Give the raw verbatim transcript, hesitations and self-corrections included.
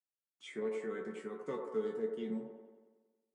Чё, чё это, чё, кто, кто это кинул?